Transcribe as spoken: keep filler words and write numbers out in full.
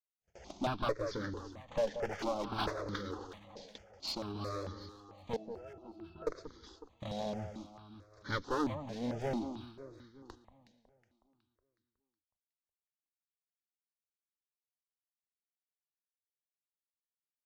Not my concern. That's pretty wild down the road. So, uh, um, have fun.